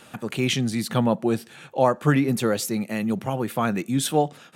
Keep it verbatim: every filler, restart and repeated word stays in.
applications he's come up with are pretty interesting, and you'll probably find it useful.